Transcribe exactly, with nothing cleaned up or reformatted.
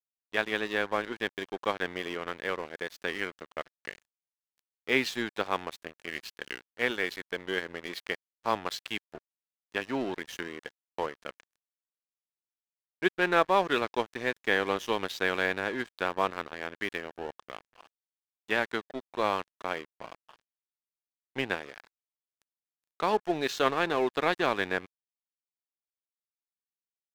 Jäljelle jäi vain yksi pilkku kaksi miljoonan euron edestä irtokarkkeja. Ei syytä hammasten kiristelyyn, ellei sitten myöhemmin iske hammaskipu ja juurisyiden hoitaminen. Nyt mennään vauhdilla kohti hetkeä, jolloin Suomessa ei ole enää yhtään vanhan ajan videovuokraamaa. Jääkö kukaan kaipaamaan? Minä jään. Kaupungissa on aina ollut rajallinen